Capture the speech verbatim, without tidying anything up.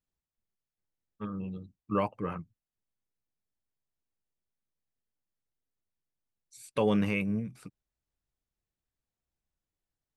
อืมร็อกเหรอครับสโตนเฮง